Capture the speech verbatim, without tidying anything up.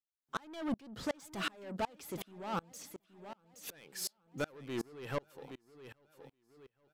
I know a good place to hire bikes if you want. Thanks. That would be really helpful.